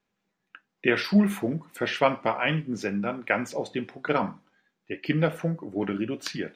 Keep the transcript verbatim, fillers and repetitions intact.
Der Schulfunk verschwand bei einigen Sendern ganz aus dem Programm, der Kinderfunk wurde reduziert.